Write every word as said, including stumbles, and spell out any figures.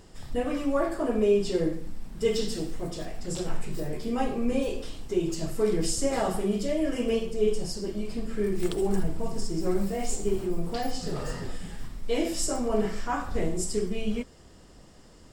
Now, when you work on a major digital project as an academic, you might make data for yourself, and you generally make data so that you can prove your own hypotheses or investigate your own questions. If someone happens to reuse